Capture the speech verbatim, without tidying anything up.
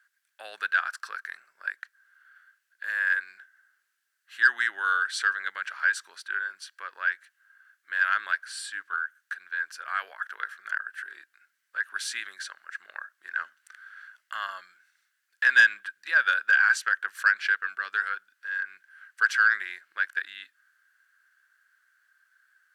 all the dots clicking, like, and here we were serving a bunch of high school students, but, like, man, I'm, like, super convinced that I walked away from that retreat, like, receiving so much more, you know? Um, and then, yeah, the, the aspect of friendship and brotherhood and fraternity, like, that you,